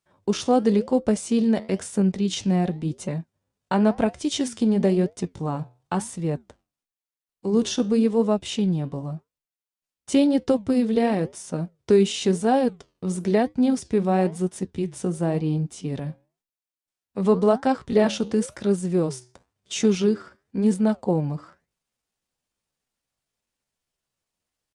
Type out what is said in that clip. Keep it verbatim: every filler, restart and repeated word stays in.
ушла далеко по сильно эксцентричной орбите. Она практически не дает тепла, а свет. Лучше бы его вообще не было. Тени то появляются, то исчезают, взгляд не успевает зацепиться за ориентиры. В облаках пляшут искры звезд, чужих, незнакомых.